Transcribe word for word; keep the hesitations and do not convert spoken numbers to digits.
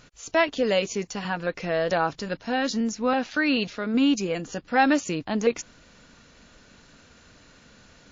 speculated to have occurred after the Persians were freed from Median supremacy, and ex